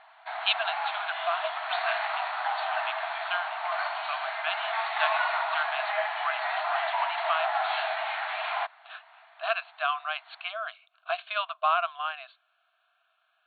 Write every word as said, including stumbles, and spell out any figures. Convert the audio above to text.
Even a two to five percent increase should be concerning, but with many studies and surveys reporting over a twenty-five percent increase. That is downright scary. I feel the bottom line is